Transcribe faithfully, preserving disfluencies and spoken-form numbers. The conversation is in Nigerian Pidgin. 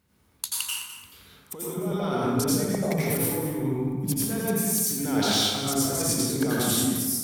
For Yoruba land, the next stop for you is plenty spinach and spices wey dey sweet.